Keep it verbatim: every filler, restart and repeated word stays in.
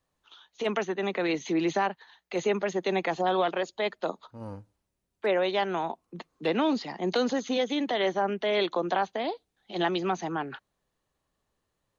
siempre se tiene que visibilizar, que siempre se tiene que hacer algo al respecto, mm. pero ella no denuncia. Entonces sí es interesante el contraste en la misma semana.